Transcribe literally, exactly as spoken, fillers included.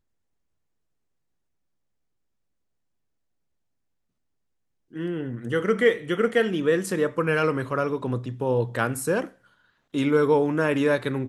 Mm, yo creo que, yo creo que al nivel sería poner a lo mejor algo como tipo cáncer y luego una herida que nunca